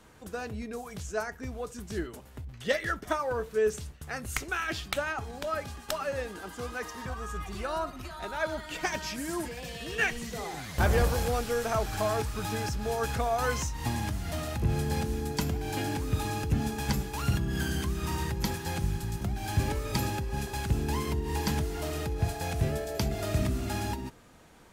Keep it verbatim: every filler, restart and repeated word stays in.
then you know exactly what to do. Get your power fist and smash that like button. Until the next video, this is Dion, and I will catch you next time. Have you ever wondered how cars produce more cars?